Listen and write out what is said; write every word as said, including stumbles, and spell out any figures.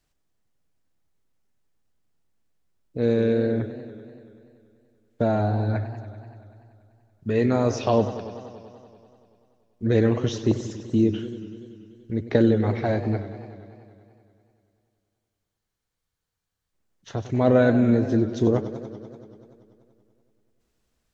آه، فبقينا أصحاب، بقينا نخش ستيتس كتير، نتكلم عن حياتنا. ففي مرة يا ابني نزلت صورة